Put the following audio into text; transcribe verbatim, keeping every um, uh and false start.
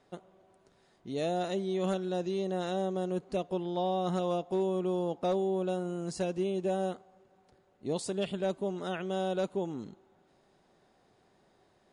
يا أيها الذين آمنوا اتقوا الله وقولوا قولا سديدا يصلح لكم أعمالكم